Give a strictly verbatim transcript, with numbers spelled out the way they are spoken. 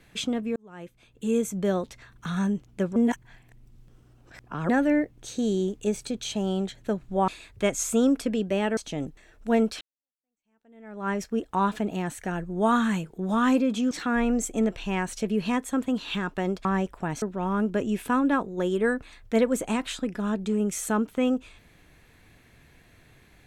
of your life is built on the. Another key is to change the why that seem to be bad. When things happen in our lives, we often ask God, why? Why did you? Times in the past, have you had something happen? I question wrong, but you found out later that it was actually God doing something.